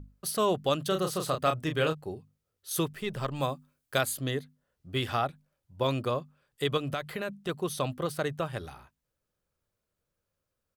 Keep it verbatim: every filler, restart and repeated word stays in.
ଷୋଡ଼ଶ ଓ ପଞ୍ଚଦଶ ଶତାବ୍ଦୀ ବେଳକୁ ସୁଫୀ ଧର୍ମ କାଶ୍ମୀର, ବିହାର, ବଙ୍ଗ ଏବଂ ଦାକ୍ଷିଣାତ୍ୟକୁ ସମ୍ପ୍ରସାରିତ ହେଲା ।